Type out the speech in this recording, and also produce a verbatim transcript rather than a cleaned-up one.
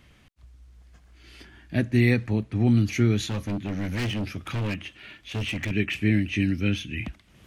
At the airport, the woman threw herself into revision for college so she could experience university.